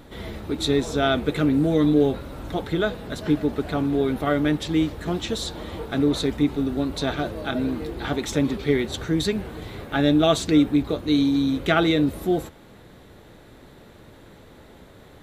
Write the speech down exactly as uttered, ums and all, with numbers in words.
which is uh, becoming more and more popular as people become more environmentally conscious, and also people that want to ha um, have extended periods cruising. And then lastly, we've got the Galleon fourth